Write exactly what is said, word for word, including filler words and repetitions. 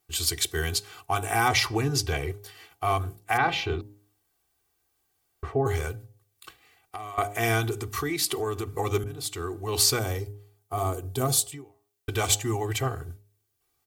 just experience. On Ash Wednesday, um, ashes, forehead, uh, and the priest or the or the minister will say, uh, "Dust you are, to dust you will return."